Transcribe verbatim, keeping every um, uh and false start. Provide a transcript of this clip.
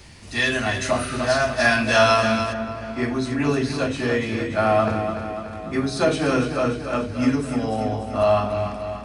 Did, and I trusted that, and um, it was really such a, um, it was such a, a, a beautiful, um,